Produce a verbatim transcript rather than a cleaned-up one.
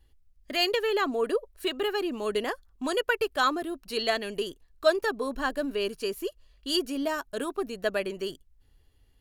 రెండువేల మూడు ఫిబ్రవరి మూడున మునుపటి కామరూప్ జిల్లా నుండి కొంత భూభాగం వేరుచేసి ఈ జిల్లా రూపుదిద్దబడింది.